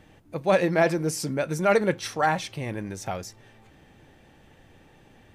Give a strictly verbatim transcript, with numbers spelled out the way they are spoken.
What? Imagine this cement. There's not even a trash can in this house.